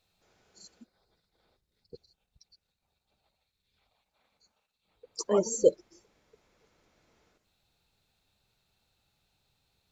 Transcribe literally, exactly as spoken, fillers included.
Eh sì.